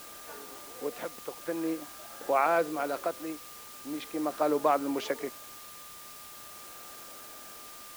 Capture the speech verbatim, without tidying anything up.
وتحب تقتلني وعازم على قتلي، مش كما قالوا بعض المشككين.